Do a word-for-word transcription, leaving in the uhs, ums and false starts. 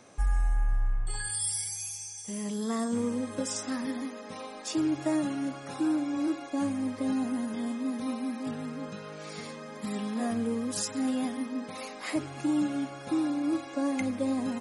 Terlalu besar cintaku padamu, terlalu sayang hatiku padamu.